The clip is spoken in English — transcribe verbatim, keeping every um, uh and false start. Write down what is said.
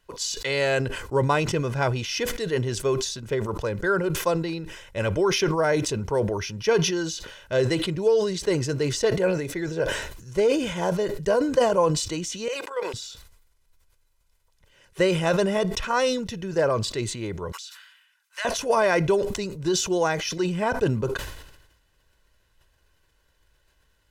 and remind him of how he shifted in his votes in favor of Planned Parenthood funding and abortion rights and pro-abortion judges. Uh, they can do all these things, and they've sat down and they figure this out. They haven't done that on Stacey Abrams. They haven't had time to do that on Stacey Abrams. That's why I don't think this will actually happen. Because